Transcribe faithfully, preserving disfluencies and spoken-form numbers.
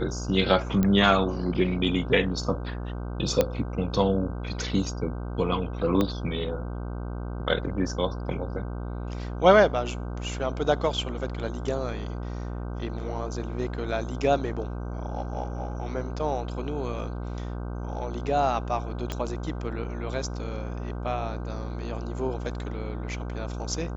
si Rafinha ou Dembélé gagne, il sera, il sera plus content ou plus triste pour l'un ou pour l'autre, mais euh, ouais, je voulais savoir ce que t'en pensais. Ouais, ouais, bah, je, je suis un peu d'accord sur le fait que la Ligue un est, est moins élevée que la Liga, mais bon, en, en- en même temps, entre nous, euh, en Liga, à part deux trois équipes, le, le reste euh, est pas d'un meilleur niveau en fait que le, le championnat français.